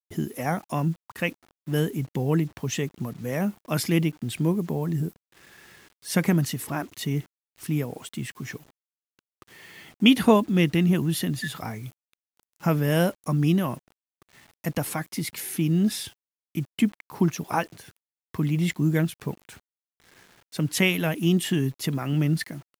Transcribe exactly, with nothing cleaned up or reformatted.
er omkring, hvad et borgerligt projekt måtte være, og slet ikke den smukke borgerlighed, så kan man se frem til flere års diskussion. Mit håb med den her udsendelsesrække har været at minde om, at der faktisk findes et dybt kulturelt politisk udgangspunkt, som taler entydigt til mange mennesker,